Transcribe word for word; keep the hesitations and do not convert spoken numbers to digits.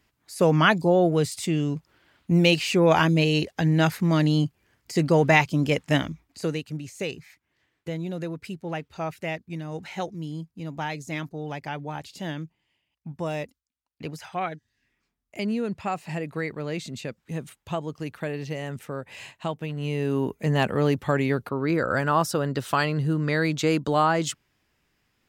So my goal was to make sure I made enough money to go back and get them so they can be safe. Then, you know, there were people like Puff that, you know, helped me, you know, by example, like I watched him, but it was hard. And you and Puff had a great relationship, have publicly credited him for helping you in that early part of your career and also in defining who Mary J. Blige